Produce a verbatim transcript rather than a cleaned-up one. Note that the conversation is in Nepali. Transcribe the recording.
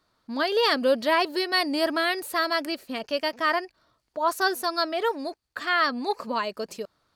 मैले हाम्रो ड्राइभवेमा निर्माण सामग्री फ्याँकेका कारण पसलसँग मेरो मुखामुख भएको थियो।